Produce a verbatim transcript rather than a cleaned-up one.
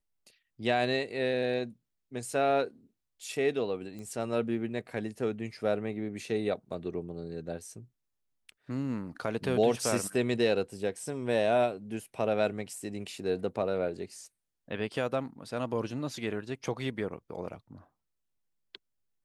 Yani e, mesela şey de olabilir. İnsanlar birbirine kalite ödünç verme gibi bir şey yapma durumunu ne dersin? Hmm, kalite Borç ödünç verme. sistemi de yaratacaksın veya düz para vermek istediğin kişilere de para vereceksin. E peki adam sana borcunu nasıl geri verecek? Çok iyi bir olarak mı?